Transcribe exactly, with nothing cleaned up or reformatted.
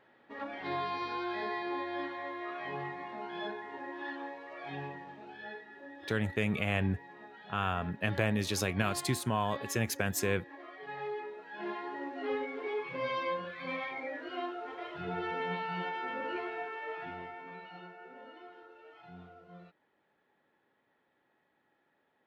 Dirty thing, and um, and Ben is just like, no, it's too small, it's inexpensive.